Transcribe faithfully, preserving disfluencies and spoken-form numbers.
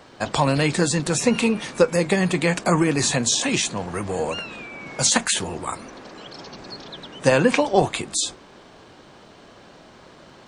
pollinators into thinking that they're going to get a really sensational reward, a sexual one. They're little orchids.